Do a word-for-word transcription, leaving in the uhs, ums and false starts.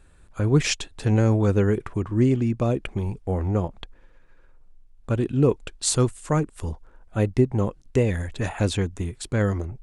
I wished to know whether it would really bite me or not, but it looked so frightful I did not dare to hazard the experiment.